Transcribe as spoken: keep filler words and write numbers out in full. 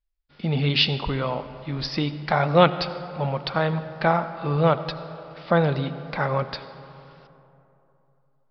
In Haitian Creole, you say quarante. One more time, quarante. Finally, quarante.